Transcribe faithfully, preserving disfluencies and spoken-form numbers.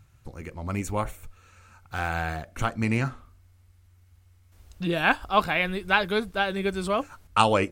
don't really get my money's worth. Uh, Trackmania. Yeah, okay, and that good? That any good as well? I like